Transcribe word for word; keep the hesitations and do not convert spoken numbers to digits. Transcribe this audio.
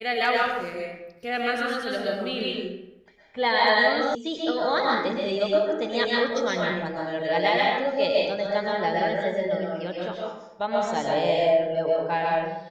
Era el auge, que era más o menos en los dos mil. Claro, sí, o antes, te digo, creo que tenía ocho años cuando me lo regalaron. Creo que ¿Dónde estamos las grandes? Es del noventa y ocho. Vamos a leer, voy a buscar.